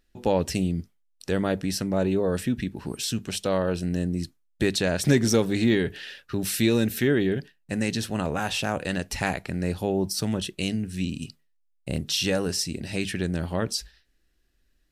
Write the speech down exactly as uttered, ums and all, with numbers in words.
football team, there might be somebody or a few people who are superstars, and then these bitch ass niggas over here who feel inferior and they just want to lash out and attack, and they hold so much envy and jealousy and hatred in their hearts.